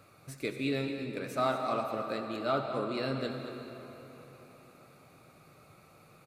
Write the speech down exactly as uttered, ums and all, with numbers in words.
que piden ingresar a la fraternidad provienen del